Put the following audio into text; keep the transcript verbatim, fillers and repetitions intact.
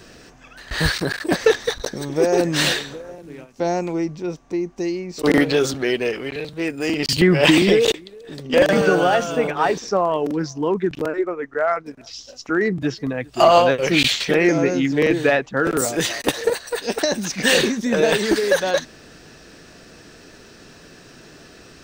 Ben, Ben, we just beat the East. We just beat it. We just beat the East. You beat it? Yeah. Dude, the last thing I saw was Logan laying on the ground and his stream disconnected. Oh, that's insane that, that you made weird. that turnaround. That's crazy that you made that.